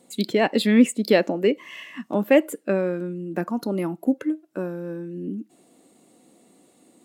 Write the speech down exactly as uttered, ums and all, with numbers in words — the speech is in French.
m'expliquer, je vais m'expliquer, attendez. En fait, euh, bah, quand on est en couple, euh,